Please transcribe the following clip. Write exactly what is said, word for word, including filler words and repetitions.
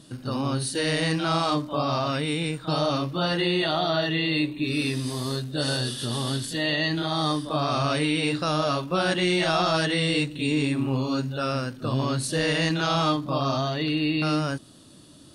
तो से ना पाई खबर यार की, मुद्दतों से ना पाई खबर यार की, मुद्दतों से ना पाई।